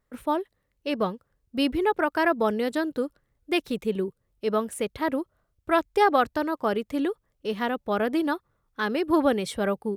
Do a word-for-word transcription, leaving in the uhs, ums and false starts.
ଫଲ ଏବଂ ବିଭିନ୍ନ ପ୍ରକାର ବନ୍ୟଜନ୍ତୁ ଦେଖିଥିଲୁ ଏବଂ ସେଠାରୁ ପ୍ରତ୍ୟାବର୍ତ୍ତନ କରିଥିଲୁ ଏହାର ପରଦିନ ଆମେ ଭୁବନେଶ୍ଵରକୁ।